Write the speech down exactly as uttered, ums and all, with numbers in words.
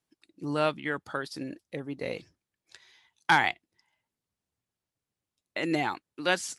Love your person every day. All right. And now let's